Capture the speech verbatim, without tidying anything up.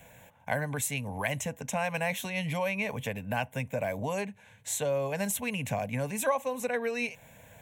I remember seeing Rent at the time and actually enjoying it, which I did not think that I would. So, and then Sweeney Todd. You know, these are all films that I really